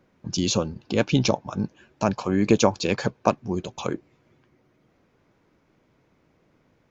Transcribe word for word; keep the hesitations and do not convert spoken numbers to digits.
自信嘅一篇作文，但佢嘅作者卻不會讀佢